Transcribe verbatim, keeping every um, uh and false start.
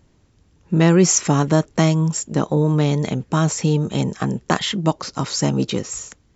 Mary's father thanks the old man and passed him an untouched box of sandwiches